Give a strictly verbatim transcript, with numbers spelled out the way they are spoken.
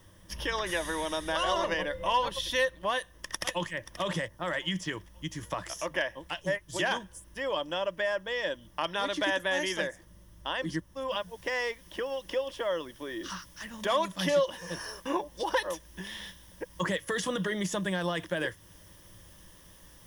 He's killing everyone on that oh. elevator. Oh shit! What? Okay, okay, all right, you two, you two fucks. Okay, uh, hey, what yeah. you do? I'm not a bad man. I'm not Where'd a bad man either. I'm You're... blue. I'm okay. Kill, kill Charlie, please. I don't. Don't kill. What? Okay, first one to bring me something I like better.